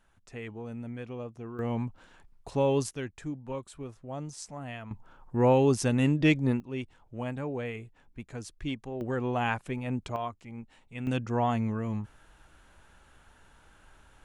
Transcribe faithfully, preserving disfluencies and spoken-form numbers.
table in the middle of the room, closed their two books with one slam, rose and indignantly went away because people were laughing and talking in the drawing room.